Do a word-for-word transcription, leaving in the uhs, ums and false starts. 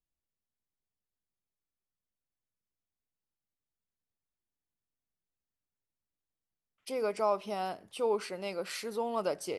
这个照片就是那个失踪了的姐